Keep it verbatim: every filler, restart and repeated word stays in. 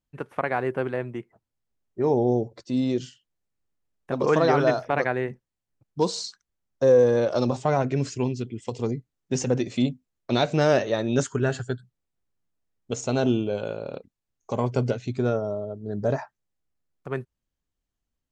انت بتتفرج عليه طيب الايام دي؟ يوه كتير. انا طب قول بتفرج لي قول لي على ب- بتتفرج عليه. بص. آه انا بتفرج على جيم اوف ثرونز الفتره دي. لسه بادئ فيه. انا عارف انها يعني الناس كلها شافته، بس انا ال- قررت ابدا فيه كده من امبارح. طب انت